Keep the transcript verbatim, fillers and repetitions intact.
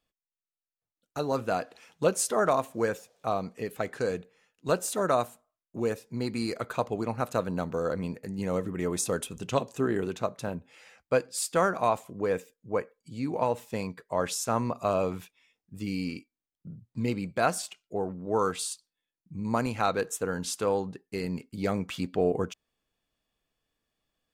I love that. Let's start off with, um, if I could, let's start off with maybe a couple. We don't have to have a number. I mean, you know, everybody always starts with the top three or the top ten, but start off with what you all think are some of the maybe best or worst money habits that are instilled in young people or